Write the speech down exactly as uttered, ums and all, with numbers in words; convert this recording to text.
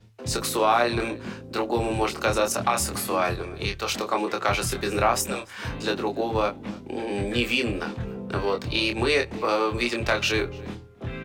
сексуальным, другому может казаться асексуальным. И то, что кому-то кажется безнравственным, для другого невинно. Вот. И мы э, видим также